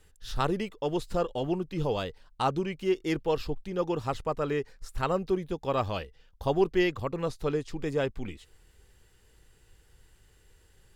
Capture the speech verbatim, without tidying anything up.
শারীরিক অবস্থার অবনতি হওয়ায় আদুরীকে এরপর শক্তিনগর হাসপাতালে স্থানান্তরিত করা হয়। খবর পেয়ে ঘটনাস্থলে ছুটে যায় পুলিশ